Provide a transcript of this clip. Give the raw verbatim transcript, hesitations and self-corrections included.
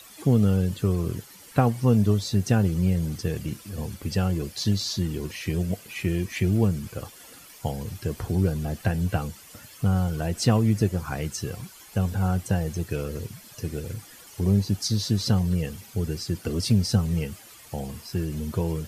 父呢，就大部分都是家里面这里哦比较有知识、有学问、学学问的哦的仆人来担当，那来教育这个孩子，让他在这个这个无论是知识上面或者是德性上面哦是能够